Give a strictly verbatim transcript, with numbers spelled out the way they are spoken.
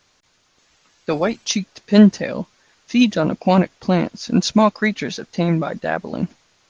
The white-cheeked pintail feeds on aquatic plants and small creatures obtained by dabbling.